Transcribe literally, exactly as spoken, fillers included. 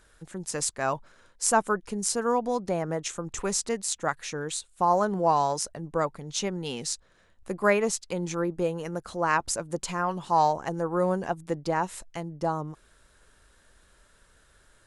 San Francisco, suffered considerable damage from twisted structures, fallen walls, and broken chimneys, the greatest injury being in the collapse of the town hall and the ruin of the deaf and dumb.